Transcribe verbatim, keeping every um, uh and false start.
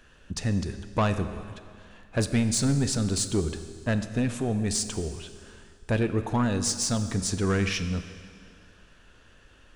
intended by the word has been so misunderstood and therefore mistaught that it requires some consideration of